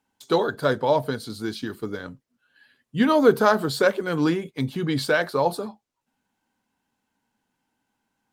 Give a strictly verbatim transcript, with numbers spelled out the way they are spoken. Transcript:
historic type offenses this year for them. You know they're tied for second in the league in Q B sacks also?